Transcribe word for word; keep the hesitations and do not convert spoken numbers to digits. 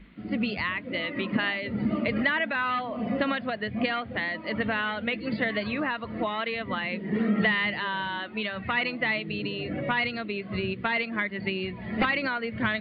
To be active, because it's not about so much what the scale says, it's about making sure that you have a quality of life that, uh, you know, fighting diabetes, fighting obesity, fighting heart disease, fighting all these chronic